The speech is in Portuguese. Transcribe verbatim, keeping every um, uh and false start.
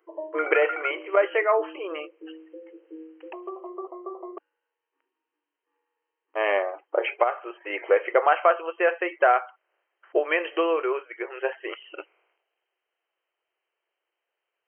em brevemente vai chegar ao fim, né? É, faz parte do ciclo. Aí fica mais fácil você aceitar. Ou menos doloroso, digamos assim.